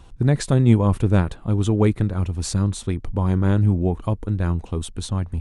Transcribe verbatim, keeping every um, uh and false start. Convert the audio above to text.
The next I knew after that, I was awakened out of a sound sleep by a man who walked up and down close beside me.